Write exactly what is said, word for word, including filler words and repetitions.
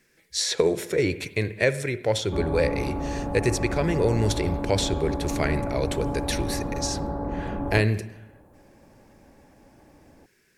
so fake in every possible way that it's becoming almost impossible to find out what the truth is. And